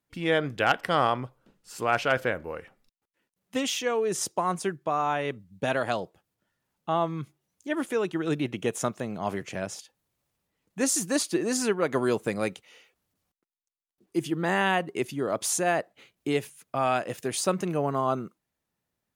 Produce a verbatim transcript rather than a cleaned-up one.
pn.com slash iFanboy. This show is sponsored by BetterHelp. Um, you ever feel like you really need to get something off your chest? This is this this is a, like a real thing. Like, if you're mad, if you're upset, if uh, if there's something going on